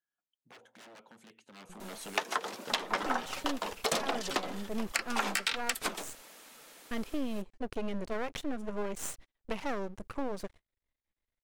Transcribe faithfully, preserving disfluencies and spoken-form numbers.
Bortglömda konflikter med forna soldater. Beneath the arms of Glaucus, and he, looking in the direction of the voice, beheld the cause of